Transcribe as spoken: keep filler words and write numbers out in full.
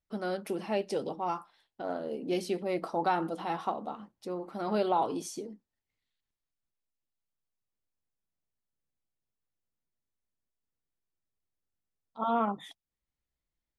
可能煮太久的话，呃，也许会口感不太好吧，就可能会老一些。啊，